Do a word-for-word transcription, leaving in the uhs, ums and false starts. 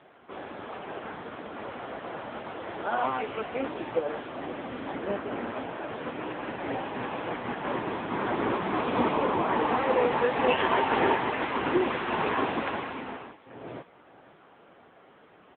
Ah, che potente.